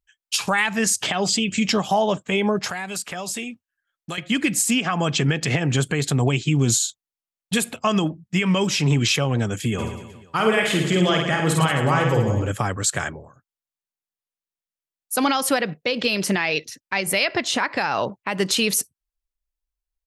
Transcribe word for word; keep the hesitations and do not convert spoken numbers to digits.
Travis Kelce, future Hall of Famer Travis Kelce. Like, you could see how much it meant to him just based on the way he was, just on the, the emotion he was showing on the field. I would actually feel like that was my arrival moment if I were Sky Moore. Someone else who had a big game tonight, Isaiah Pacheco, had the Chiefs